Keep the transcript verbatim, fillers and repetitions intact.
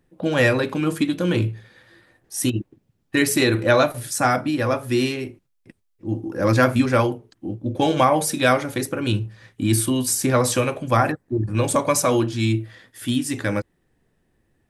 com ela e com meu filho também. Sim. Terceiro, ela sabe, ela vê, o- ela já viu já o, o, o quão mal o cigarro já fez pra mim. E isso se relaciona com várias coisas, não só com a saúde física, mas